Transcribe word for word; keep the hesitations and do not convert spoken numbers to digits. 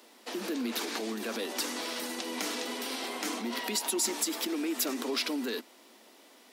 in den Metropolen der Welt. Mit bis zu siebzig Kilometern pro Stunde